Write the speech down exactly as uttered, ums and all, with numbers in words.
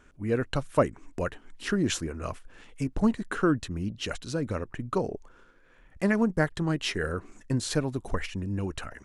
We had a tough fight, but, curiously enough, a point occurred to me just as I got up to go, and I went back to my chair and settled the question in no time.